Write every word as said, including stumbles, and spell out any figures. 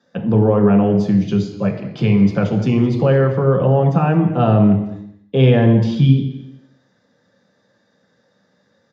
Leroy Reynolds, who's just like a king special teams player for a long time. Um, and he,